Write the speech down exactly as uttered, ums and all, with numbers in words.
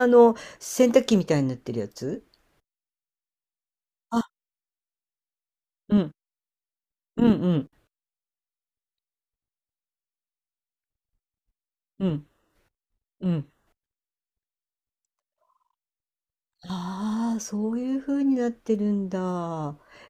あの、洗濯機みたいになってるやつ。あ、うん、うん、うん、うん、うん。ああ、そういう風になってるんだ。